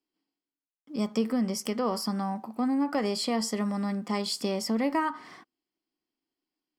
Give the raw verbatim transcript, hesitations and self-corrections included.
やっていくんですけど、そのここの中でシェアするものに対してそれが